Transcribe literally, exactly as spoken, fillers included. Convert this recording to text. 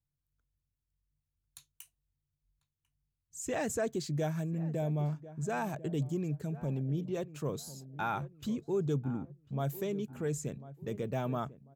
Sai a sake shiga hannun dama za a haɗu da ginin kamfanin Media Trust a P O W Mafeni Crescent daga dama.